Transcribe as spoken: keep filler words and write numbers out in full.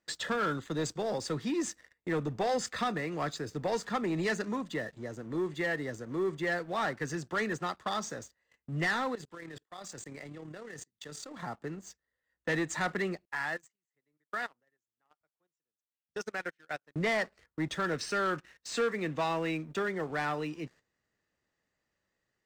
turn for this ball. So he's, you know, the ball's coming. Watch this. The ball's coming, and he hasn't moved yet. He hasn't moved yet. He hasn't moved yet. Why? Because his brain is not processed. Now his brain is processing, and you'll notice it just so happens that it's happening as he's hitting the ground. That is not a coincidence. It doesn't matter if you're at the net, return of serve, serving and volleying, during a rally. It